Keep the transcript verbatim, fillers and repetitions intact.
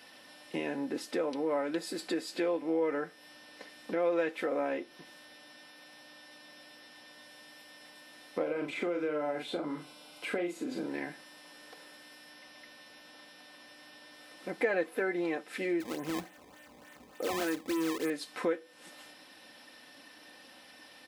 in distilled water. This is distilled water, no electrolyte. But I'm sure there are some traces in there. I've got a thirty amp fuse in here. What I'm going to do is put